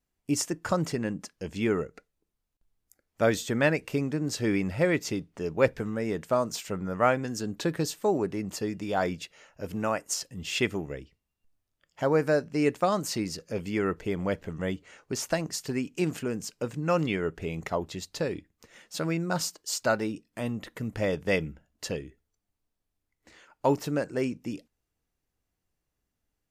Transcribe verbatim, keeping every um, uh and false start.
is the continent of Europe. Those Germanic kingdoms who inherited the weaponry advanced from the Romans and took us forward into the age of knights and chivalry. However, the advances of European weaponry was thanks to the influence of non-European cultures too, so we must study and compare them too. Ultimately, the